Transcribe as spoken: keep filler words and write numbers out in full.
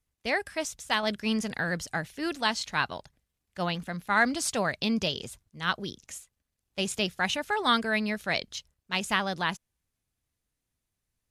Their crisp salad greens and herbs are food less traveled, going from farm to store in days, not weeks. They stay fresher for longer in your fridge. My salad lasts